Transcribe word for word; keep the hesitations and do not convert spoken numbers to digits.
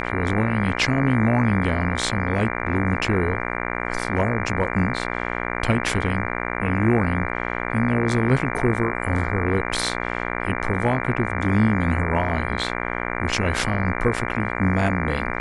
She was wearing a charming morning gown of some light blue material, with large buttons, tight-fitting, alluring, and there was a little quiver on her lips, a provocative gleam in her eyes, which I found perfectly maddening.